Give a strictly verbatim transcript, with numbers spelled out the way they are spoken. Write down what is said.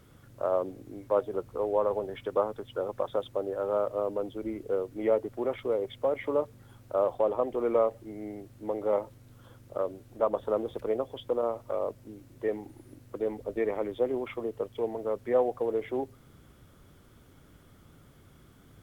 بعضې لږ واړه غونډې اشتباهات چې دغه په اساس باندې هغه منظوري میاد پوره شو ایکسپایر شوله خو الحمدلله موږ دا مسله هم داسې پرې نه خوستله په دې ډېرې هلې ځلې وشولې تر څو موږ بیا وکولی شو